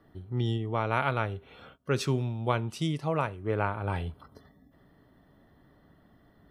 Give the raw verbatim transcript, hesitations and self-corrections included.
มีวาระอะไรประชุมวันที่เท่าไหร่เวลาอะไร